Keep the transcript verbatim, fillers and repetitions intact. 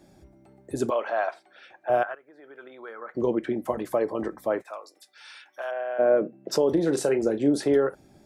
is about half. Uh, and it gives me a bit of leeway where I can go between forty-five hundred and five thousand. Uh, so these are the settings I'd use here.